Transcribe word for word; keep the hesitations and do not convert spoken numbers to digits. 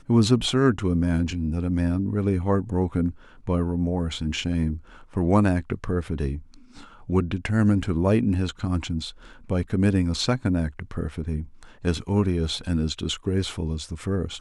It was absurd to imagine that a man really heartbroken by remorse and shame for one act of perfidy would determine to lighten his conscience by committing a second act of perfidy as odious and as disgraceful as the first.